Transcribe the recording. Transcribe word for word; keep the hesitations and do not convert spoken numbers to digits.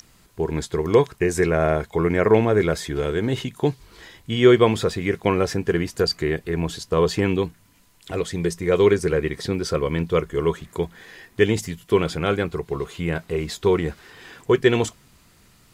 por nuestro blog desde la Colonia Roma de la Ciudad de México. Y hoy vamos a seguir con las entrevistas que hemos estado haciendo a los investigadores de la Dirección de Salvamento Arqueológico del Instituto Nacional de Antropología e Historia. Hoy tenemos